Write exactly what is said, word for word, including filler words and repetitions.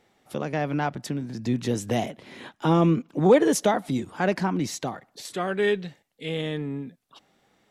I feel like I have an opportunity to do just that. Um, where did it start for you? How did comedy start? Started in